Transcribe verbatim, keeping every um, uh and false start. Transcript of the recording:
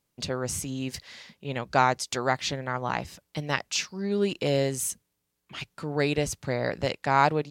to receive, you know, God's direction in our life. And that truly is my greatest prayer, that God would